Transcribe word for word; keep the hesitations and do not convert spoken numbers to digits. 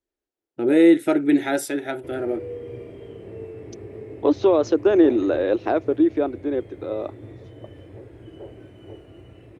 طب ايه الفرق بين الحياه الصعيديه والحياه في القاهره بقى؟ بص، هو صدقني ال- الحياه في الريف يعني الدنيا بتبقى